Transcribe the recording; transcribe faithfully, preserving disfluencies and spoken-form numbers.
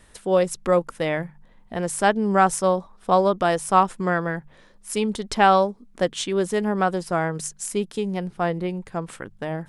voice broke there, and a sudden rustle, followed by a soft murmur, seemed to tell that she was in her mother's arms, seeking and finding comfort there.